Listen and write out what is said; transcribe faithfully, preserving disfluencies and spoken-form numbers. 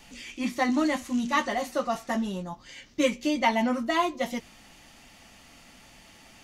Il salmone affumicato adesso costa meno perché dalla Norvegia si è